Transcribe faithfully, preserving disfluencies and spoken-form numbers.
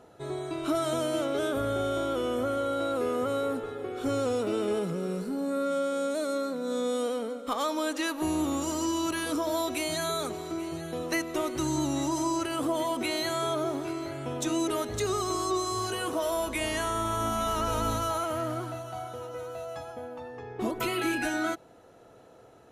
हाँ मजबूर हो गया ते तो दूर हो गया, चूरो चूर हो गया। हो केड़ी गल्लां